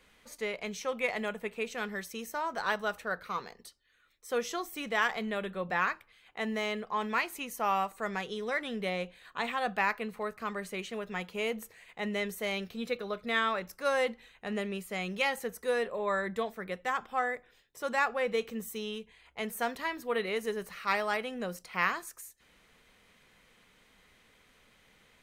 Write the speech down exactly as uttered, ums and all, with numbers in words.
post it and she'll get a notification on her Seesaw that I've left her a comment. So she'll see that and know to go back. And then on my Seesaw from my e-learning day, I had a back and forth conversation with my kids and them saying, can you take a look now? It's good. And then me saying, yes, it's good. Or don't forget that part. So that way they can see. And sometimes what it is, is it's highlighting those tasks